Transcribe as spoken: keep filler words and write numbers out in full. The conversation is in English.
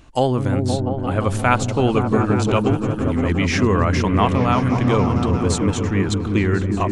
All events, I have a fast hold of Burger's double. You may be sure I shall not allow him to go until this mystery is cleared up.